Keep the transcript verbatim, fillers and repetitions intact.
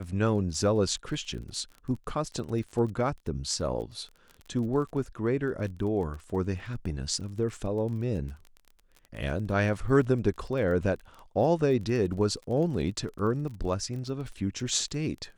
I've known zealous Christians who constantly forgot themselves to work with greater ardor for the happiness of their fellow men. And I have heard them declare that all they did was only to earn the blessings of a future state.